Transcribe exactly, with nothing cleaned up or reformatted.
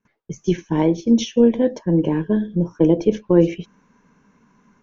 ist die Veilchenschulter-Tangare noch relativ häufig.